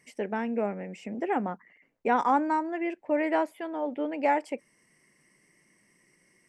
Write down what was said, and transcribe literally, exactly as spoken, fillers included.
ben görmemişimdir ama ya, anlamlı bir korelasyon olduğunu gerçek